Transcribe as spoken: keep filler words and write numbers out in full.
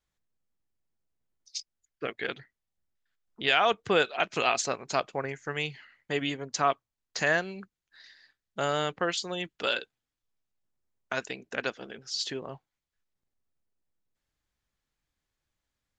So good. Yeah, I would put I'd put Asta in the top twenty for me. Maybe even top ten, uh, personally, but I think I definitely think this is too low.